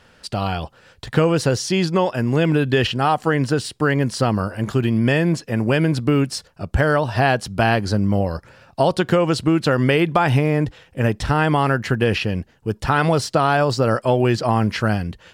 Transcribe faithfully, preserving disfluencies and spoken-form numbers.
style. Tecovas has seasonal and limited edition offerings this spring and summer, including men's and women's boots, apparel, hats, bags, and more. All Tecovas boots are made by hand in a time-honored tradition with timeless styles that are always on trend.